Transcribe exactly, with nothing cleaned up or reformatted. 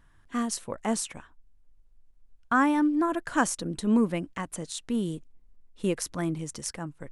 As for Estra, "I am not accustomed to moving at such speed," he explained his discomfort.